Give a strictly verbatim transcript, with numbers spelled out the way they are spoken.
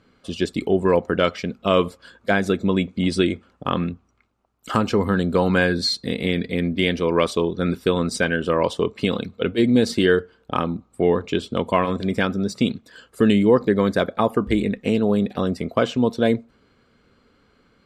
is just the overall production of guys like Malik Beasley, um, Hancho Hernangomez, and, and D'Angelo Russell. Then the fill-in centers are also appealing. But a big miss here um, for just no Karl-Anthony Towns in this team. For New York, they're going to have Elfrid Payton and Wayne Ellington questionable today.